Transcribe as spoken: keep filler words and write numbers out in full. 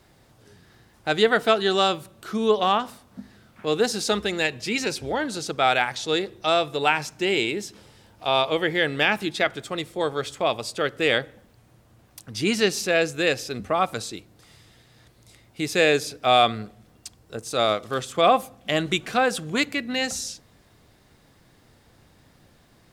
Have you ever felt your love cool off? Well, this is something that Jesus warns us about, actually, of the last days. Uh, over here in Matthew chapter twenty-four, verse twelve. Let's start there. Jesus says this in prophecy. He says, um, that's uh, verse twelve, and because wickedness